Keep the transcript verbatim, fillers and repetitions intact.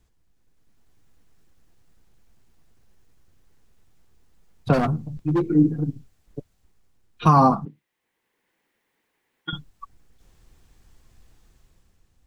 अच्छा। हाँ।